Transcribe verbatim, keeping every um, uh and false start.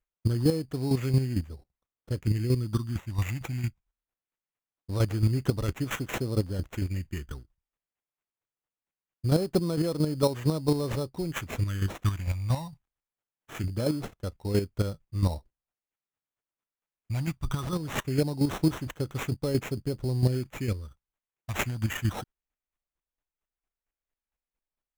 Но я этого уже не видел, как и миллионы других его жителей, в один миг обратившихся в радиоактивный пепел. На этом, наверное, и должна была закончиться моя история, но всегда есть какое-то «но». На миг показалось, что я могу услышать, как осыпается пеплом мое тело, а в следующий